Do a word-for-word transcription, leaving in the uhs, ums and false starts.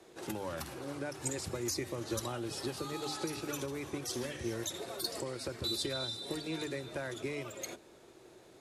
floor. That miss by Yusif Al-Jamal is just an illustration of the way things went here for Santa Lucia for nearly the entire game.